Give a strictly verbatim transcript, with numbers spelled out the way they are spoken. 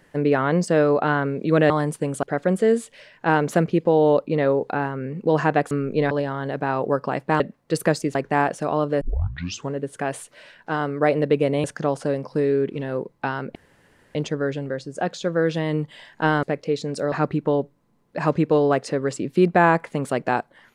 and beyond. So um, you want to balance things like preferences. Um, some people, you know, um, will have, ex- you know, early on about work-life balance, discuss these like that. So all of this, I just want to discuss um, right in the beginning. This could also include, you know, um, introversion versus extroversion, um, expectations, or how people, how people like to receive feedback, things like that.